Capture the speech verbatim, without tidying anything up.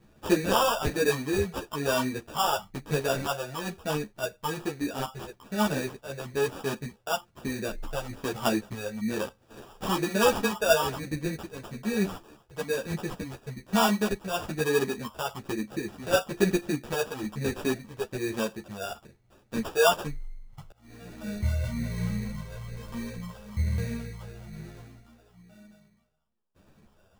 So now I'm going to move along the top because I have a midpoint at both of the opposite corners, and I'm going to circle up to that seven-foot height here in the middle. So the notions that I will begin to introduce that are interesting in the time, but it's not to get a little bit more complicated too. So you have to think it through carefully to make sure that there is not this interruption. Thanks for watching.